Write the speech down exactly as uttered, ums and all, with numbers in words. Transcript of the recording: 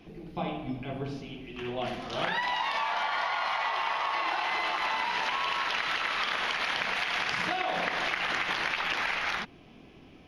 fight you've ever seen in your life, right?